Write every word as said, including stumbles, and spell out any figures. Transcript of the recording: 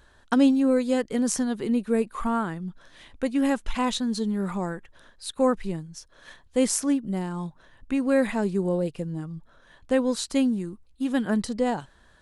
I mean, you are yet innocent of any great crime, but you have passions in your heart, scorpions. They sleep now. Beware how you awaken them. They will sting you, even unto death.